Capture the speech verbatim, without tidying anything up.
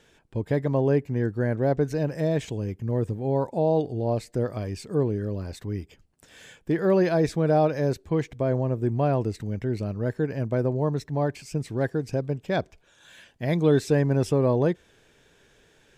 Pokegama Lake near Grand Rapids and Ash Lake north of Orr all lost their ice earlier last week. The early ice went out as pushed by one of the mildest winters on record and by the warmest March since records have been kept. Anglers say Minnesota Lake